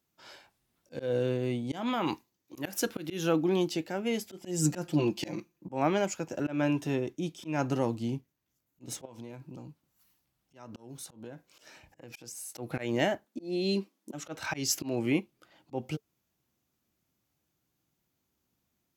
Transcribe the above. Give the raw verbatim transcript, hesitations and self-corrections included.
Ja mam, ja chcę powiedzieć, że ogólnie ciekawie jest tutaj z gatunkiem, bo mamy na przykład elementy i kina drogi, dosłownie, no, jadą sobie przez tą krainę i na przykład heist movie, bo